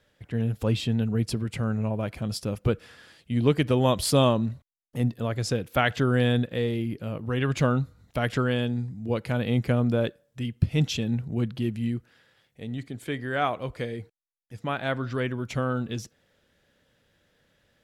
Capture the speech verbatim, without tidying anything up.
and inflation and rates of return and all that kind of stuff. But you look at the lump sum and, like I said, factor in a uh, rate of return, factor in what kind of income that the pension would give you. And you can figure out, okay, if my average rate of return is